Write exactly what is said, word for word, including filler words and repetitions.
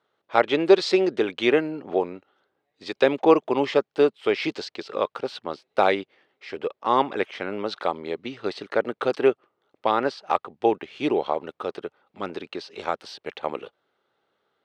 ہرجندر سنگھ دلگیرن ووٚن زِ تٔمۍ کوٚر کنۄہ شیتھ تہٕ ژُشیٖتھ کِس ٲخرس منٛز طے شُدٕ عام اِلیکشنَن منٛز کامیٲبی حٲصِل کرنہٕ خٲطرٕ پانَس اکھ بوٚڑ ہیرو ہاونہٕ خٲطرٕ مٔنٛدرِ کِس احاطس پٮ۪ٹھ حملہٕ۔